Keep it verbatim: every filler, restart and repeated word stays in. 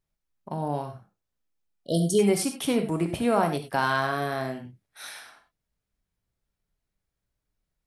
어, 엔진을 식힐 물이 필요하니까.